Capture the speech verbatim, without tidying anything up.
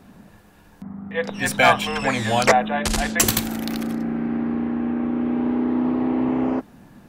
It's, Dispatch it's twenty-one. Dispatch. I, I think...